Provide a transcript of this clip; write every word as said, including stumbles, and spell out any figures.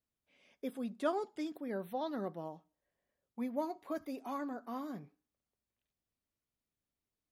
If we don't think we are vulnerable, we won't put the armor on.